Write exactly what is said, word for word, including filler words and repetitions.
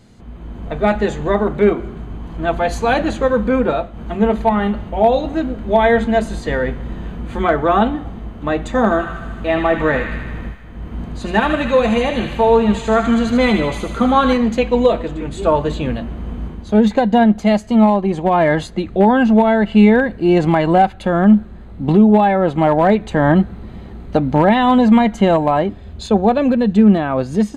I've got this rubber boot. Now if I slide this rubber boot up, I'm going to find all of the wires necessary for my run, my turn, and my brake. So now I'm going to go ahead and follow the instructions as manual, so come on in and take a look as we install this unit. So I just got done testing all these wires. The orange wire here is my left turn, blue wire is my right turn, the brown is my tail light. So what I'm going to do now is this